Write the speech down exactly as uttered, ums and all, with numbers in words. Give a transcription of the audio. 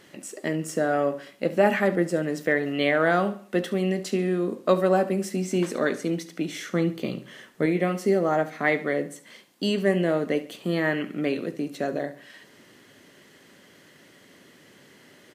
And so if that hybrid zone is very narrow between the two overlapping species, or it seems to be shrinking, where you don't see a lot of hybrids, even though they can mate with each other,